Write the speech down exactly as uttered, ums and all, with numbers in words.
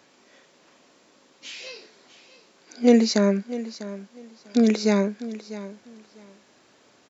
нельзя нельзя нельзя нельзя нельзя